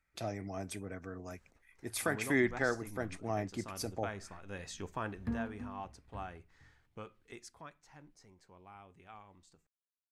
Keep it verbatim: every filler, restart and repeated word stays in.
Italian wines or whatever. Like it's French food, pair it with French wine, keep it simple. The bass like this, you'll find it very hard to play, but it's quite tempting to allow the arms to